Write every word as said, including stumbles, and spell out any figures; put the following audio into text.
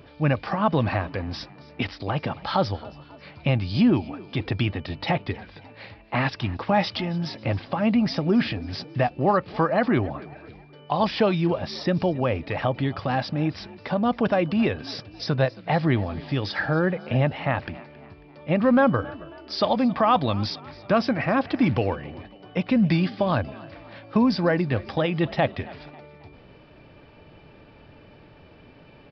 When a problem happens, it's like a puzzle, and you get to be the detective, asking questions and finding solutions that work for everyone. I'll show you a simple way to help your classmates come up with ideas so that everyone feels heard and happy. And remember, solving problems doesn't have to be boring. It can be fun. Who's ready to play detective?